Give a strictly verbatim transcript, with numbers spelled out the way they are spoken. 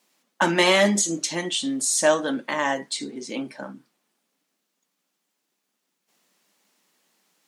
A man's intentions seldom add to his income.